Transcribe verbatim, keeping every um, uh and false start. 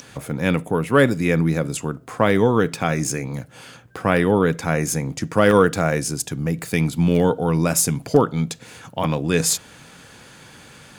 And of course, right at the end, we have this word prioritizing. Prioritizing. To prioritize is to make things more or less important on a list.